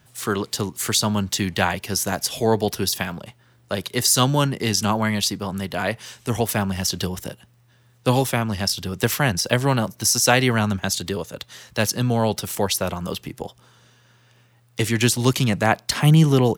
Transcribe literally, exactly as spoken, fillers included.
for to for someone to die because that's horrible to his family. Like if someone is not wearing a seatbelt and they die, their whole family has to deal with it. The whole family has to deal with it. Their friends, everyone else, the society around them has to deal with it. That's immoral to force that on those people. If you're just looking at that tiny little